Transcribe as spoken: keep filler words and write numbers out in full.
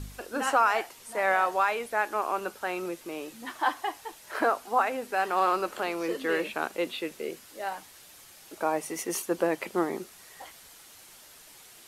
The not site, yet, Sarah, why is that not on the plane with me? Why is that not on the plane with Jerusha? It should be. Yeah. Guys, this is the Birkin room.